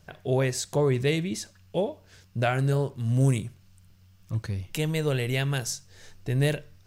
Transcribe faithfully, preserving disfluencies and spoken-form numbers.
O es Corey Davis o Darnell Mooney. Okay. ¿Qué me dolería más? ¿Tener